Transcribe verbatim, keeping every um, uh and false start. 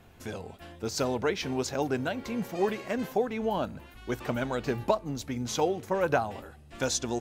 The celebration was held in nineteen forty and forty-one, with commemorative buttons being sold for a dollar. Festival